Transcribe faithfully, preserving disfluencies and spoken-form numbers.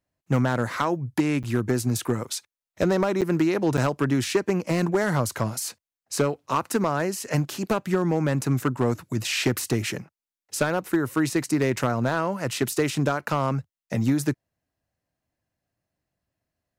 no matter how big your business grows. And they might even be able to help reduce shipping and warehouse costs. So optimize and keep up your momentum for growth with ShipStation. Sign up for your free sixty-day trial now at ShipStation dot com and use the